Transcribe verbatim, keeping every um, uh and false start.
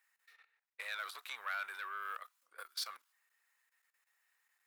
And I was looking around, and there were uh, some